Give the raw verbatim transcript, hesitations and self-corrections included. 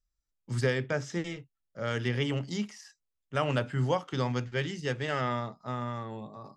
vous avez passé euh, les rayons X. Là, on a pu voir que dans votre valise, il y avait un, un-